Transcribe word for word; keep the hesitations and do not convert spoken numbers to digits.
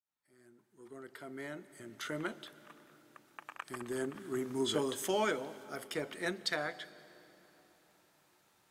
And we're going to come in and trim it and then remove it. So the foil I've kept intact